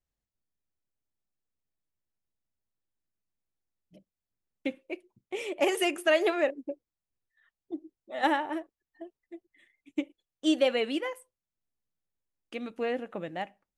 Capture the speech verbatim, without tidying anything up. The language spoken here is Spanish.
Es extraño, pero... Ajá. ¿Y de bebidas? ¿Qué me puedes recomendar?